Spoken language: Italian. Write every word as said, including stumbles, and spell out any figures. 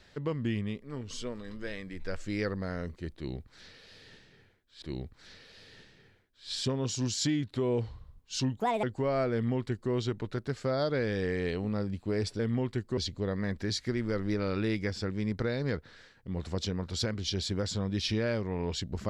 I bambini non sono in vendita, firma anche tu. tu. Sono sul sito sul quale, quale molte cose potete fare. Una di queste, molte cose sicuramente, iscrivervi alla Lega Salvini Premier. È molto facile, molto semplice, si versano dieci euro, lo si può fare